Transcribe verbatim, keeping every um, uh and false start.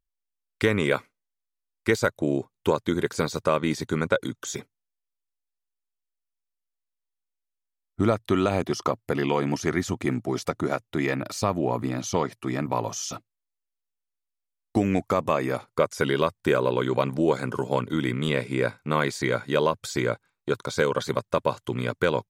Kenia, kesäkuu tuhatyhdeksänsataaviisikymmentäyksi. Hylätty lähetyskappeli loimusi risukimpuista kyhättyjen savuavien soihtujen valossa. Kungu Kabaja katseli lattialla lojuvan vuohenruhon yli miehiä, naisia ja lapsia, jotka seurasivat tapahtumia pelokkaasti